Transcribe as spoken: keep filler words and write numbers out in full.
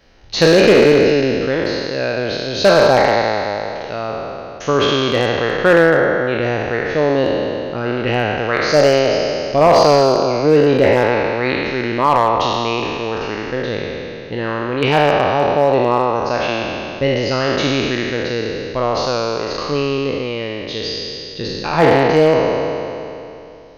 to make it uh, several factors. Uh, first, you need to have a great printer, you need to have great filament, uh, you need to have the right settings, but also you really need to have a great three D model which is made for three D printing. You know, and when you have a high quality model that's actually been designed to be three D printed, but also is clean and just just high detail.